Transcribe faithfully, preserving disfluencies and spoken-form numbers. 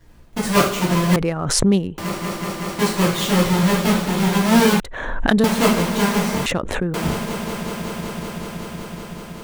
They asked me, and a shot through.